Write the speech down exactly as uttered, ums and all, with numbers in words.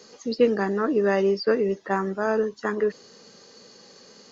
by'ingano, ibarizo, ibitambaro cyangwa ibishushanyo.